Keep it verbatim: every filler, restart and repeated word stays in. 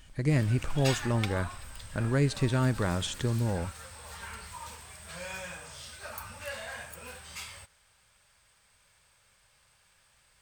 Again he paused longer, and raised his eyebrows still more.